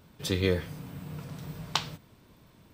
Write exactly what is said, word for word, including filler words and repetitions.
to here.